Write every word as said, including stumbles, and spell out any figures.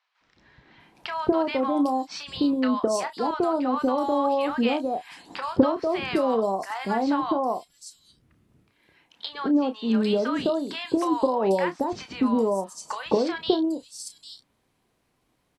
京都でも市民と野党の共同を広げ、京都府政を変えましょう。命に寄り添い憲法を生かす知事をご一緒に。